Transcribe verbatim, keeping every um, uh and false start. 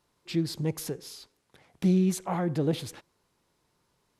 juice mixes. These are delicious.